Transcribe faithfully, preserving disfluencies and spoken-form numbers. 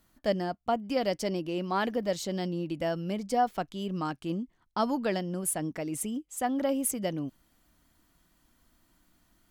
ಆತನ ಪದ್ಯ ರಚನೆಗೆ ಮಾರ್ಗದರ್ಶನ ನೀಡಿದ ಮಿರ್ಜಾ ಫಕೀರ್ ಮಾಕಿನ್ ಅವುಗಳನ್ನು ಸಂಕಲಿಸಿ, ಸಂಗ್ರಹಿಸಿದನು.